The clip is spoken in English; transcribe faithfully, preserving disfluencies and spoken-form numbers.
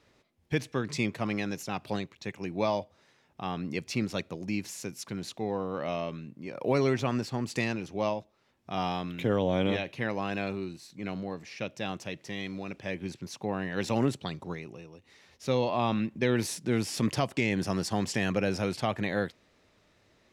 Pittsburgh team coming in that's not playing particularly well. Um, you have teams like the Leafs that's going to score. Um, yeah, Oilers on this homestand as well. Um, Carolina. Yeah, Carolina, who's, you know, more of a shutdown type team. Winnipeg, who's been scoring. Arizona's playing great lately. So um, there's there's some tough games on this homestand. But as I was talking to Eric